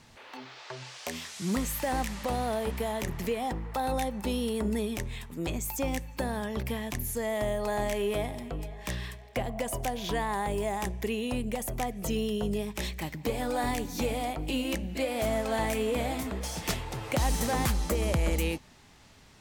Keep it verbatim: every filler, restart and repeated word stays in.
Мы с тобой как две половины, вместе только целое. Как госпожа я при господине, как белое и белое, как два берега.